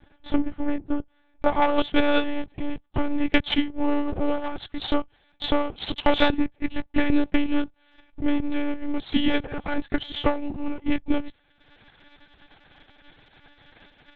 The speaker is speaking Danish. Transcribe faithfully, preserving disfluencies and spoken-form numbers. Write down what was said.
som vi forventede. Der har også været et, et par negative overraskelser, så, så trods alt et, et lidt blandet billede. Men øh, vi må sige, at regnskabssæsonen under et, når vi